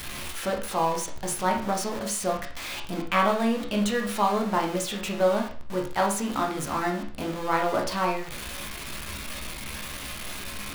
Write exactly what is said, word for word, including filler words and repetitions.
Foot falls, a slight rustle of silk, and Adelaide entered, followed by Mister Travilla, with Elsie on his arm in bridal attire.